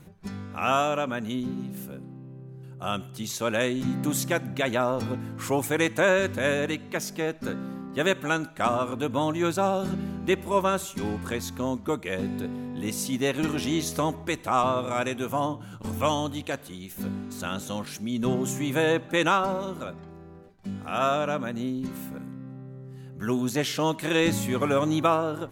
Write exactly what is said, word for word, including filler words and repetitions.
À la manif, un petit soleil, tous quatre gaillards chauffaient les têtes et les casquettes. Il y avait plein de cars de banlieusards, des provinciaux presque en goguette. Les sidérurgistes en pétard allaient devant, revendicatifs. cinq cents cheminots suivaient peinards à la manif. Blouse échancrée sur leur nibar,